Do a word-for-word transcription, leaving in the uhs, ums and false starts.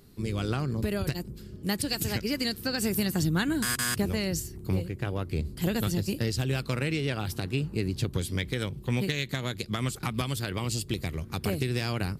Conmigo al lado, ¿no? Pero, Nacho, ¿qué haces aquí? Si a ti no te toca sección esta semana. ¿Qué no, haces? ¿Cómo que cago aquí? Claro, ¿qué haces no, aquí? He salido a correr y he llegado hasta aquí y he dicho, pues me quedo. ¿Cómo ¿Qué? que cago aquí? Vamos a, vamos a ver, vamos a explicarlo. A partir ¿Qué? de ahora,